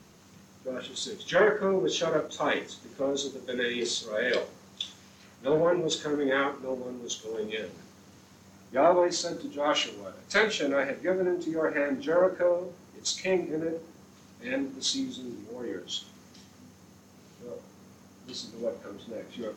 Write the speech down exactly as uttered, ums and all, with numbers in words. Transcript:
Rashi six. Jericho was shut up tight because of the Bnei Yisrael. No one was coming out, no one was going in. Yahweh said to Joshua, attention, I have given into your hand Jericho, its king in it, and the seasoned warriors. Well, listen to what comes next. Your